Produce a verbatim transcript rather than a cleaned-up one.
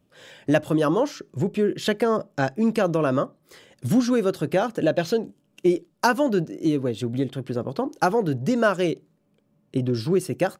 La première manche, vous piochez, chacun a une carte dans la main, vous jouez votre carte, la personne, et avant de, et ouais, j'ai oublié le truc plus important, avant de démarrer et de jouer ses cartes,